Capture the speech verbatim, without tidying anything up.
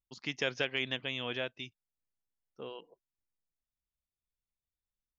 उसकी चर्चा कहीं ना कहीं हो जाती। तो